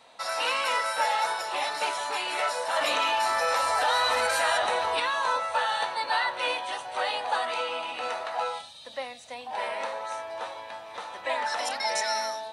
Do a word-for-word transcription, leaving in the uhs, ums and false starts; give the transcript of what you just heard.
The Berenstain Bears. The Berenstain Bears.